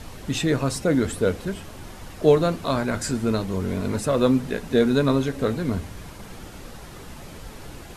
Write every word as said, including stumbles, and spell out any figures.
bir şeyi hasta göstertir. Oradan ahlaksızlığına doğru yani. Mesela adamı devreden alacaklar değil mi?